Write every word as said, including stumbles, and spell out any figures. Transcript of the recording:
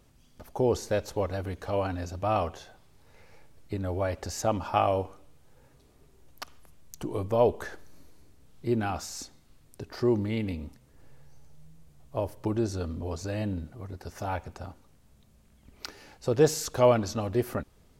Of course, that's what every koan is about, in a way, to somehow to evoke in us the true meaning of Buddhism or Zen or the Tathagata. So this koan is no different.